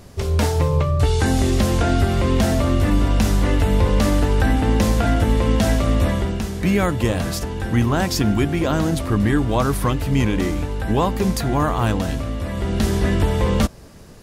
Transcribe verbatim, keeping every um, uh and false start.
Be our guest. Relax in Whidbey Island's premier waterfront community. Welcome to our island.